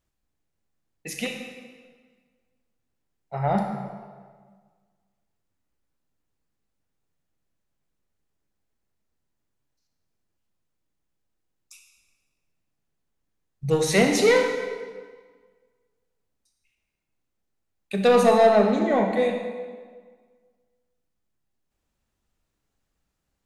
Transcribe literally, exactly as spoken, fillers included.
Es que, ajá, ¿docencia? ¿Qué te vas a dar al niño o qué?